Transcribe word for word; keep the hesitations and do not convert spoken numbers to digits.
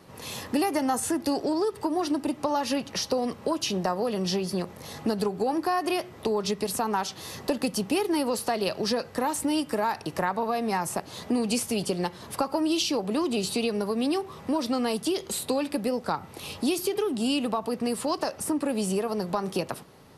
Глядя на сытую улыбку, можно предположить, что он очень доволен жизнью. На другом кадре тот же персонаж. Только теперь на его столе уже красная икра и крабовое мясо. Ну, действительно, в каком еще блюде из тюремного меню можно найти столько белка? Есть и другие любопытные фото с импровизированных банкетов.